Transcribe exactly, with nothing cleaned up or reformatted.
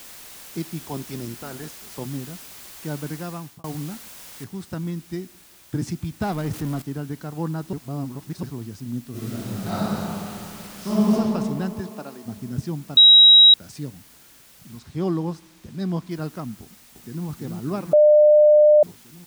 epicontinentales, someras, que albergaban fauna que justamente precipitaba este material de carbonato, los yacimientos de la... Son cosas fascinantes para la imaginación, para la imaginación. Los geólogos tenemos que ir al campo, tenemos que evaluar.